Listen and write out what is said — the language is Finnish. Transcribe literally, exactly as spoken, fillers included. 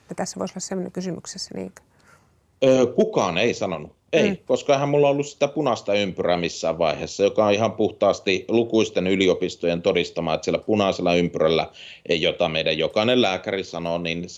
Tässä voisi olla sellainen kysymyksessä, niinkö? Öö, kukaan ei sanonut. Ei, mm. koska eihän mulla ollut sitä punaista ympyrää missään vaiheessa, joka on ihan puhtaasti lukuisten yliopistojen todistama, että siellä punaisella ympyrällä, jota meidän jokainen lääkäri sanoo, niin